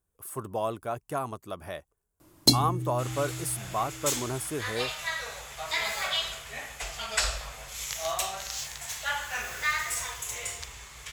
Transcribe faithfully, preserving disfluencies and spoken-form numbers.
fit بال کا کیا مطلب ہے عام طور پر اس بات پر منحصر ہے